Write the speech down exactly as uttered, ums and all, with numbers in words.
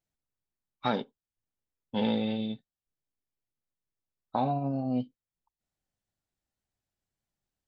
はい。えー、あー、